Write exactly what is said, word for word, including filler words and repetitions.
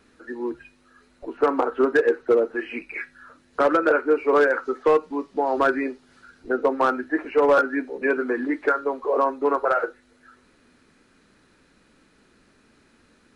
بود، خصوصا محصولات استراتژیک. قبلا در اختیار شورای اقتصاد بود. ما آمدیم نظام مهندسی کشاورزی، بنیاد ملی گندمکاران، دو نفر از